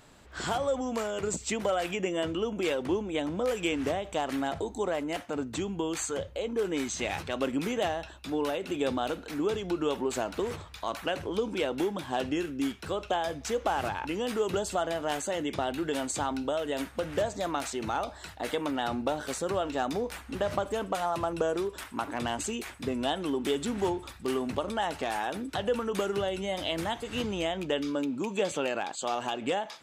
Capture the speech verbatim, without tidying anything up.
Halo Boomers, jumpa lagi dengan Lumpia Boom yang melegenda karena ukurannya terjumbo se-Indonesia. Kabar gembira, mulai tiga Maret dua ribu dua puluh satu, outlet Lumpia Boom hadir di kota Jepara. Dengan dua belas varian rasa yang dipadu dengan sambal yang pedasnya maksimal, akan menambah keseruan kamu mendapatkan pengalaman baru makan nasi dengan lumpia jumbo. Belum pernah kan? Ada menu baru lainnya yang enak, kekinian, dan menggugah selera. Soal harga,